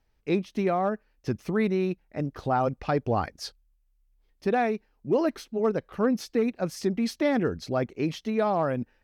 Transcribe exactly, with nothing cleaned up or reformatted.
H D R to three D, and cloud pipelines. Today, we'll explore the current state of S M P E standards like H D R and